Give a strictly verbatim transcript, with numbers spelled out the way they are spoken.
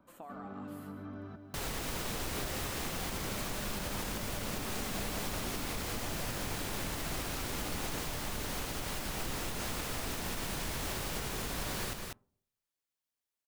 far off.